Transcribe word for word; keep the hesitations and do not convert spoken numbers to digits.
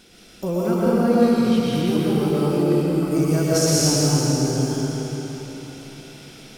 Olunaku